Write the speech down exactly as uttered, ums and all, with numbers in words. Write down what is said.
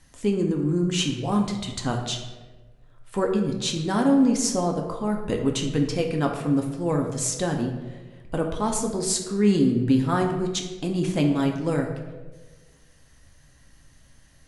thing in the room she wanted to touch, for in it she not only saw the carpet which had been taken up from the floor of the study, but a possible screen behind which anything might lurk.